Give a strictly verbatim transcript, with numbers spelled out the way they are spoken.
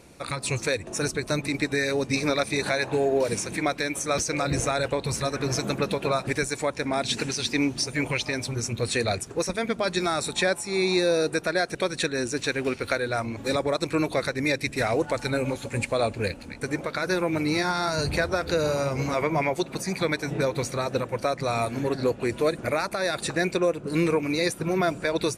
Alți șoferi, să respectăm timpii de odihnă la fiecare două ore, să fim atenți la semnalizarea pe autostradă, pentru că se întâmplă totul la viteze foarte mari și trebuie să știm, să fim conștienți unde sunt toți ceilalți. O să avem pe pagina asociației detaliate toate cele zece reguli pe care le-am elaborat împreună cu Academia Titi Aur, partenerul nostru principal al proiectului. Din păcate, în România, chiar dacă avem, am avut puțin kilometri de autostradă raportat la numărul de locuitori, rata accidentelor în România este mult mai pe autostradă